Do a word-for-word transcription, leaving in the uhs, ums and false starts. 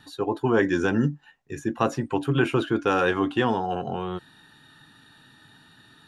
se retrouver avec des amis. Et c'est pratique pour toutes les choses que tu as évoquées. En, en,